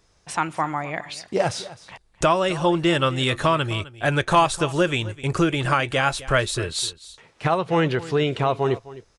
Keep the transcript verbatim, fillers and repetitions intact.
on four more years. Yes. Dale honed in on the economy and the cost of living, including high gas prices. Californians are fleeing California